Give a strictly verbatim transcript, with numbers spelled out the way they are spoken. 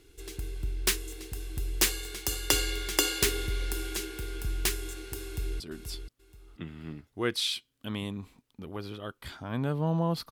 Wizards. Mm-hmm. Which, I mean, the Wizards are kind of almost